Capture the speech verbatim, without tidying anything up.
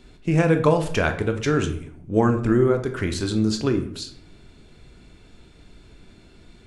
He had a golf jacket of jersey, worn through at the creases in the sleeves.